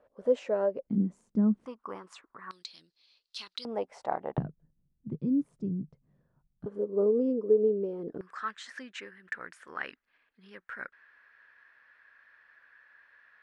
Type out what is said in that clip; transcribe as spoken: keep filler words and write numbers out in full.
With a shrug and a stealthy glance round him, Captain Lake started up. The instinct of the lonely and gloomy man unconsciously drew him towards the light, and he approached.